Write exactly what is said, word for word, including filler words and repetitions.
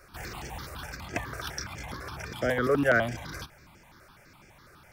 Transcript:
ไปกันรุ่นใหญ่